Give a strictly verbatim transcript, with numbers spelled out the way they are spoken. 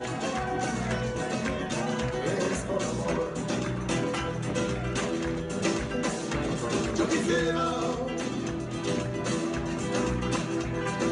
Yo quisiera